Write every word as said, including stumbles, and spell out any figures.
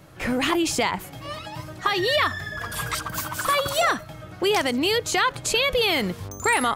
Karate Chef. Hi-ya! Hi-ya! We have a new chopped champion! Grandma